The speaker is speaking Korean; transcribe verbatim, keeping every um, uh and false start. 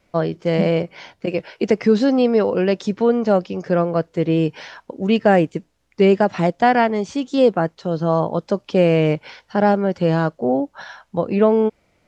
어, 이제 되게, 이제 교수님이 원래 기본적인 그런 것들이 우리가 이제 뇌가 발달하는 시기에 맞춰서 어떻게 사람을 대하고 뭐 이런